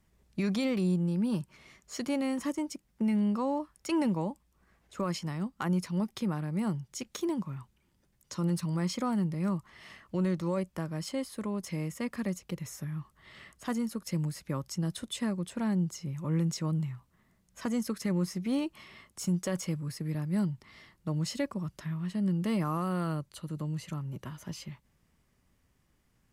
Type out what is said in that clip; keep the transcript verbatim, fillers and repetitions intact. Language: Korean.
육일이이 님이 수디는 사진 찍는 거, 찍는 거 좋아하시나요? 아니, 정확히 말하면 찍히는 거요. 저는 정말 싫어하는데요. 오늘 누워있다가 실수로 제 셀카를 찍게 됐어요. 사진 속 제 모습이 어찌나 초췌하고 초라한지 얼른 지웠네요. 사진 속 제 모습이 진짜 제 모습이라면 너무 싫을 것 같아요 하셨는데, 아, 저도 너무 싫어합니다, 사실.